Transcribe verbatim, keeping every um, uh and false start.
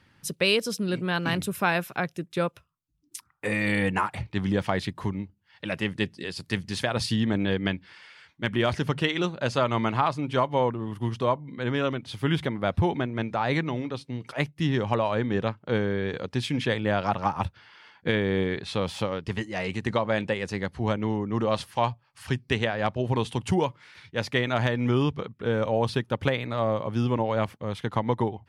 tilbage til sådan lidt mere nine to five-agtigt job? Øh, nej, det vil jeg faktisk ikke kunne. Eller det, det, altså, det, det er svært at sige, men, øh, men man bliver også lidt forkælet. Altså, når man har sådan et job, hvor du skulle stå op med det, men selvfølgelig skal man være på, men, men der er ikke nogen, der sådan rigtig holder øje med dig. Øh, og det synes jeg egentlig er ret rart. Øh, så, så det ved jeg ikke. Det kan godt være en dag, jeg tænker, puha, nu, nu er det også for frit det her. Jeg har brug for noget struktur. Jeg skal ind og have en møde, øh, oversigt og plan, og, og vide, hvornår jeg skal komme og gå.